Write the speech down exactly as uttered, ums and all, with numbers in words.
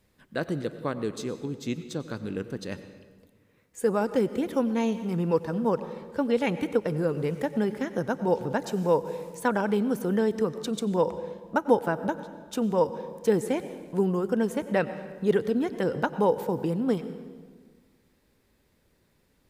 đã thành lập khoa điều trị hậu covid mười chín cho cả người lớn và trẻ em. Dự báo thời tiết hôm nay ngày mười một tháng một, không khí lạnh tiếp tục ảnh hưởng đến các nơi khác ở Bắc Bộ và Bắc Trung Bộ, sau đó đến một số nơi thuộc Trung Trung Bộ. Bắc Bộ và Bắc Trung Bộ trời rét, vùng núi có nơi rét đậm, nhiệt độ thấp nhất ở Bắc Bộ phổ biến mười